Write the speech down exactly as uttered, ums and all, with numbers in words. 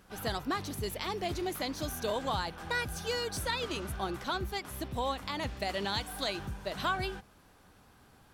percent off mattresses and bedroom essentials store-wide. That's huge savings on comfort, support and a better night's sleep. But hurry,